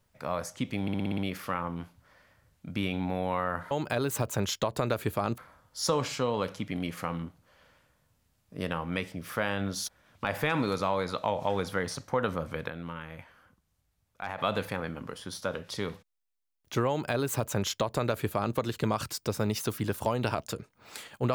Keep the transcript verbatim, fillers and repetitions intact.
oh, it's keeping me from being more Alice hat sein Stottern dafür verantwortlich. Social, like keeping me from, you know, making friends. My family was always always very supportive of it, and my I have other family members who stutter too. Jerome Ellis hat sein Stottern dafür verantwortlich gemacht, dass er nicht so viele Freunde hatte. Und